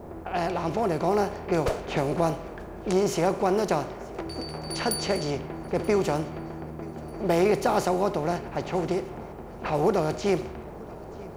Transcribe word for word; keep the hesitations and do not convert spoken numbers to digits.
誒南方嚟講咧，叫做長棍。現時嘅棍咧就係七尺二嘅標準，尾嘅揸手嗰度咧係粗啲，頭嗰度就尖。